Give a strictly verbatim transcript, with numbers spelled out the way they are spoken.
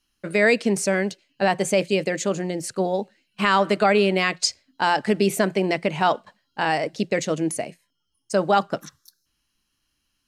very concerned about the safety of their children in school, how the Guardian Act uh, could be something that could help uh, keep their children safe. So welcome.